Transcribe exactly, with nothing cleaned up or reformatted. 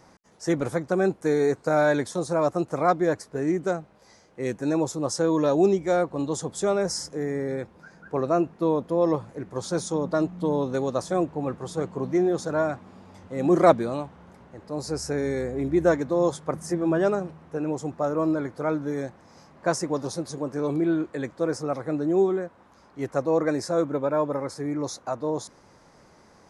Sí, perfectamente. Esta elección será bastante rápida, expedita. Eh, tenemos una cédula única con dos opciones. Eh, por lo tanto, todo los, el proceso tanto de votación como el proceso de escrutinio será eh, muy rápido, ¿no? Entonces, eh, invita a que todos participen mañana. Tenemos un padrón electoral de casi cuatrocientos cincuenta y dos mil electores en la región de Ñuble y está todo organizado y preparado para recibirlos a todos.